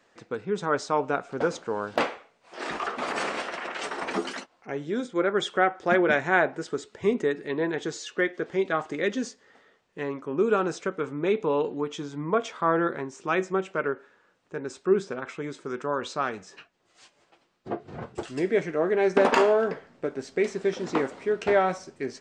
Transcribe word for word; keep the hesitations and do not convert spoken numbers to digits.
But here's how I solved that for this drawer. I used whatever scrap plywood I had. This was painted, and then I just scraped the paint off the edges and glued on a strip of maple, which is much harder and slides much better than the spruce that I actually used for the drawer sides. Maybe I should organize that drawer, but the space efficiency of Pure Chaos is